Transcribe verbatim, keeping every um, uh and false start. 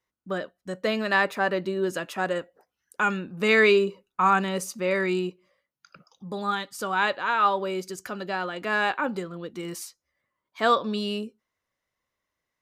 But the thing that I try to do is I try to, I'm very honest, very blunt. So I, I always just come to God like, God, I'm dealing with this. Help me